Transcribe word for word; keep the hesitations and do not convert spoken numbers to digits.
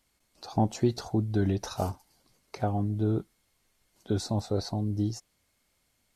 trente-huit route de l'Étrat, quarante-deux, deux cent soixante-dix